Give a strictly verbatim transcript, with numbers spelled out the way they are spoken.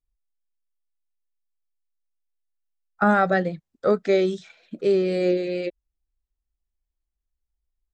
Ah, vale, ok. Eh,